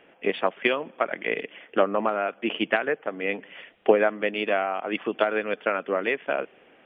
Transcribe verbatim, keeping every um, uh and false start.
esa opción para que los nómadas digitales también puedan venir a, a disfrutar de nuestra naturaleza,